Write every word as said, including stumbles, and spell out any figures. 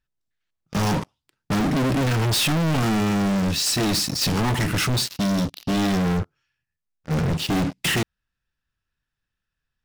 Alors, une, une invention, euh, c'est, c'est vraiment quelque chose qui, qui est, euh, qui est créé